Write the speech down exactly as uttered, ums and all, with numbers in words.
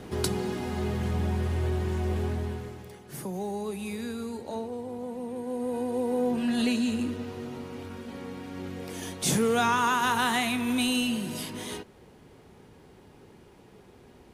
For you only try me.